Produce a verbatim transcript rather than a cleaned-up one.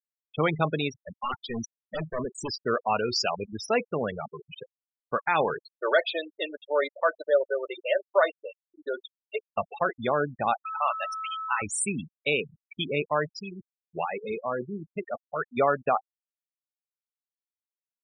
towing companies and auctions, and from its sister auto salvage recycling operation. For hours, directions, inventory, parts availability, and pricing, you can go to pick a part yard dot com. That's P I C A P A R T Y A R D, pick a part yard dot com.